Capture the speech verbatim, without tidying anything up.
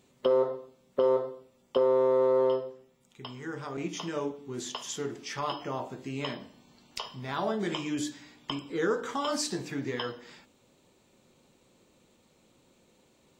Can you hear how each note was sort of chopped off at the end? Now I'm going to use the air constant through there